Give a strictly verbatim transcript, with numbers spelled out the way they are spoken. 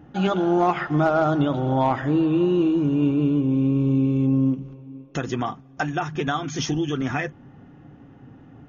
तर्जुमा, अल्लाह के नाम से शुरू जो निहायत